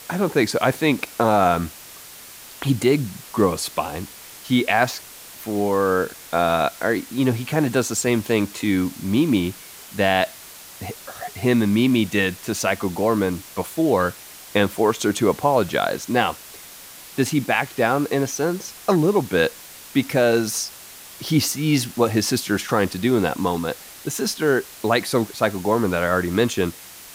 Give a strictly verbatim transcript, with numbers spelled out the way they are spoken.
I don't think so. I think um, he did grow a spine. He asked for, uh, or you know, he kind of does the same thing to Mimi that him and Mimi did to Psycho Gorman before, and forced her to apologize. Now, does he back down in a sense? A little bit, because he sees what his sister is trying to do in that moment. The sister, like Psycho Gorman that I already mentioned,